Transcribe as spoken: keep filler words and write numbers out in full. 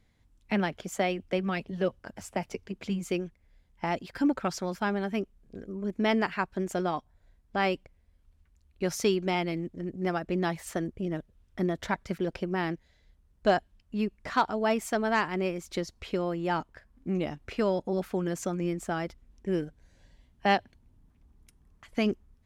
And like you say, they might look aesthetically pleasing. Uh, you come across them all the time, and I think with men that happens a lot. Like, you'll see men, and, and they might be nice and, you know, an attractive looking man, but you cut away some of that and it is just pure yuck. Yeah. Pure awfulness on the inside. Ugh. Uh, I think